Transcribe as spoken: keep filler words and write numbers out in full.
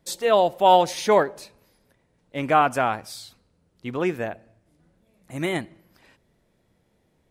still fall short in God's eyes. Do you believe that? Amen.